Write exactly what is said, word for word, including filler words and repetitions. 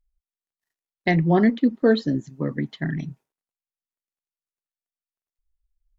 And one or two persons were returning.